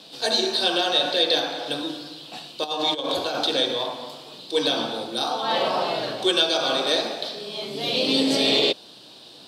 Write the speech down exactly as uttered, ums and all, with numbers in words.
အဲ့ဒီအခမ်းအနားနဲ့တိုက်တာနှစ်ခုပေါင်းပြီးတော့ဖတ်တာဖြစ်လိုက်တော့ပွင့်တာမဟုတ်လားပွင့်တာကဘာလဲလဲ